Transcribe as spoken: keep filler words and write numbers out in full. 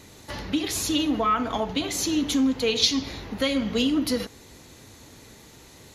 B R C A one or B R C A two mutation, they will develop